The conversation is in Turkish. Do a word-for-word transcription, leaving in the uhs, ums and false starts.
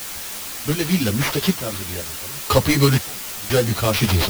Böyle villa, müstakil tarzı bir yer. Kapıyı böyle güzel bir karşı cinsel.